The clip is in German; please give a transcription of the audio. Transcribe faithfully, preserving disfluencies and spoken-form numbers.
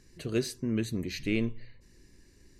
Touristen müssen gestehen,